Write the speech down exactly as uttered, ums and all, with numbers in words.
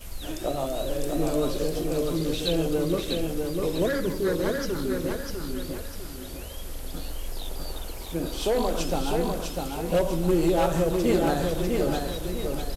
Uh, you know, as, as, as we were standing there looking, but where before that time, spent so much time, so much time helping me, I helped him, I helped him.